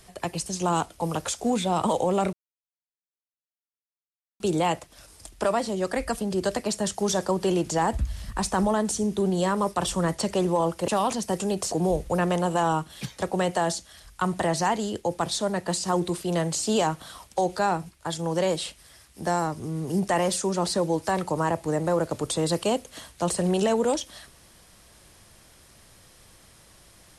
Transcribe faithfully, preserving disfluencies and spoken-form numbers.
aquesta és la, com l'excusa o, o l'argument pillat. Però vaja, jo crec que fins i tot aquesta excusa que ha utilitzat està molt en sintonia amb el personatge que ell vol. Que això als Estats Units és comú, una mena de, entre cometes, empresari o persona que s'autofinancia o que es nodreix d'interessos al seu voltant, com ara podem veure que potser és aquest, dels cent mil euros,